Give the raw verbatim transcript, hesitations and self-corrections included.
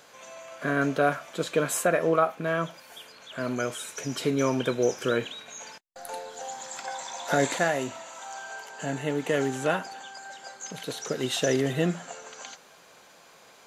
and uh, just going to set it all up now and we'll continue on with the walkthrough. Okay, and here we go with Zap. Let's just quickly show you him.